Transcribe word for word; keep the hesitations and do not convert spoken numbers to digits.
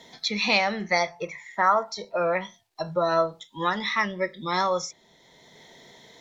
to him that it fell to earth about one hundred miles